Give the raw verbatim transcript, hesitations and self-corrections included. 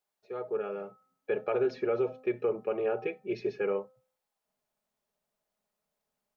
Una narració acurada, per part dels filòsofs Tit Pomponi Àtic i Ciceró.